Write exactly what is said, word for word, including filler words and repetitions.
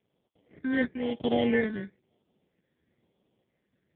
Снежная королева.